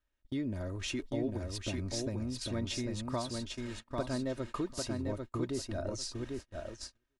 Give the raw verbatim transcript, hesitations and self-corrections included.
You know, she you always know, bangs she things always when she is cross, when she is cross, but I never could but see I never what good it does. What good it does.